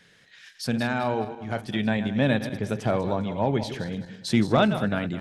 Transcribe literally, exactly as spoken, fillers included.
So now you have to do ninety minutes because that's how long you always train. So you run for ninety